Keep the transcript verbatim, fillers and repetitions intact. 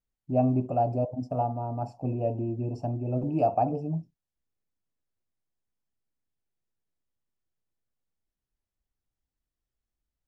yang dipelajari selama Mas kuliah di jurusan geologi apa aja sih Mas?